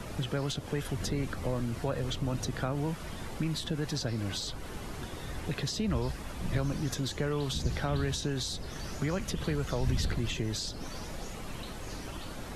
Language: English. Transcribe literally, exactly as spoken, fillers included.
as well as a playful take on what else Monte Carlo means to the designers. The casino, Helmut Newton's girls, the car races, we like to play with all these cliches.